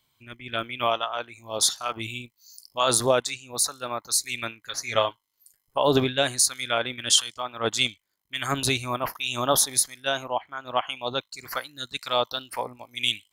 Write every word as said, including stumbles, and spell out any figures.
नबील अमीन व अला आलिहि व अस्हाबिहि व अज़वाजिहि व सल्लम तस्लीमन कसीरा। अऊज़ु बिल्लाहि समील अलीम मिनश शैतानिर रजीम मिन हमज़िहि व नफ़्ख़िहि व नफ़्सिहि बिस्मिल्लाहिर रहमानिर रहीम। वज़क्किर फ़इन्न ज़िक्रा तनफ़उल मुमिनीन।